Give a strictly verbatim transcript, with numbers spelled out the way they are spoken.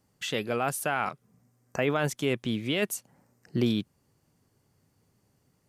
все голоса. Тайванский певец Ли